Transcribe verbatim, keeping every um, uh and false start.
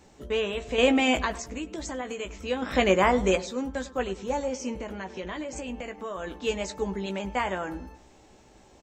P F M, adscritos a la Dirección General de Asuntos Policiales Internacionales e Interpol, quienes cumplimentaron